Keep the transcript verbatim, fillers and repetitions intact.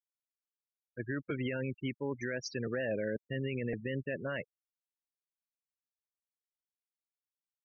A group of young people dressed in red are attending an event at night.